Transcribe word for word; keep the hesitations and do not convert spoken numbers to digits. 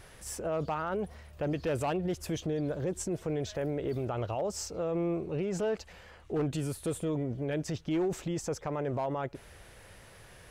Bahn, damit der Sand nicht zwischen den Ritzen von den Stämmen eben dann raus ähm, rieselt. Und dieses, das nennt sich Geoflies, das kann man im Baumarkt